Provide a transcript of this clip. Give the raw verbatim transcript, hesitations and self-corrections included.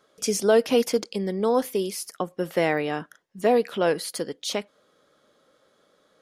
It is located in the northeast of Bavaria, very close to the Czech.